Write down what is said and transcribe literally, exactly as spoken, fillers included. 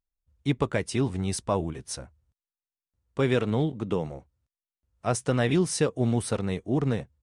и покатил вниз по улице. Повернул к дому. Остановился у мусорной урны,